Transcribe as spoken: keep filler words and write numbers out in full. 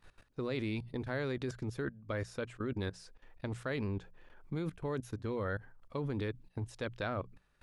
The lady, entirely disconcerted by such rudeness, and frightened, moved towards the door, opened it, and stepped out.